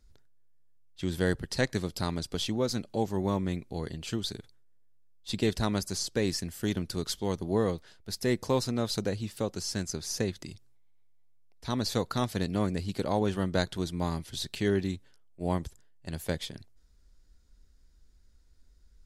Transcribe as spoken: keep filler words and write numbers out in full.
She was very protective of Thomas, but she wasn't overwhelming or intrusive. She gave Thomas the space and freedom to explore the world, but stayed close enough so that he felt a sense of safety. Thomas felt confident knowing that he could always run back to his mom for security, warmth, and affection.